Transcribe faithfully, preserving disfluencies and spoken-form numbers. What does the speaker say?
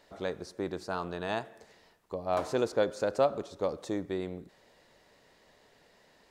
Calculate the speed of sound in air. We've got our oscilloscope set up, which has got a two beam